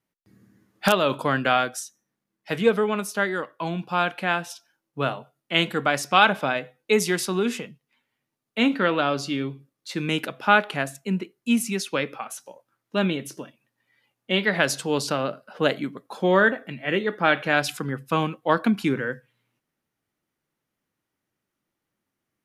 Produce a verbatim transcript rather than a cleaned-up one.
Hello, corn dogs. Have you ever wanted to start your own podcast? Well, Anchor by Spotify is your solution. Anchor allows you to make a podcast in the easiest way possible. Let me explain. Anchor has tools to let you record and edit your podcast from your phone or computer.